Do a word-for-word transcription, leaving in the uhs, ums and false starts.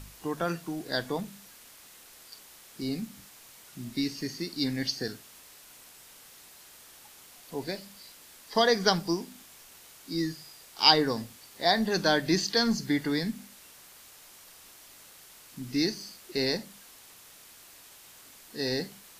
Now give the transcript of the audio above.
total two atom in B C C unit cell. Okay, for example is iron, and the distance between this A, A